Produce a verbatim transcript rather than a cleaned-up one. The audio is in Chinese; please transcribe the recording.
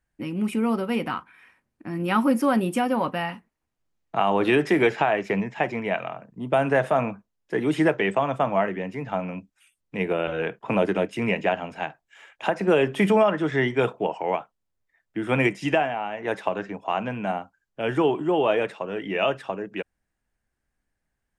那个木须肉的味道。嗯，你要会做，你教教我呗。啊，我觉得这个菜简直太经典了。一般在饭，在尤其在北方的饭馆里边，经常能那个碰到这道经典家常菜。它这个最重要的就是一个火候啊，比如说那个鸡蛋啊，要炒的挺滑嫩呐、呃，肉肉啊要炒的也要炒的比较。